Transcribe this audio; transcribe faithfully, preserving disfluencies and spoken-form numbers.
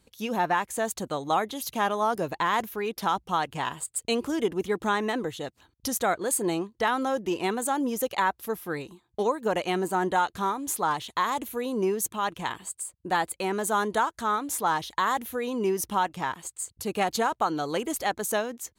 you have access to the largest catalog of ad-free top podcasts included with your Prime membership. To start listening, download the Amazon Music app for free or go to amazon.com slash ad-free news podcasts. That's amazon.com slash ad-free news podcasts to catch up on the latest episodes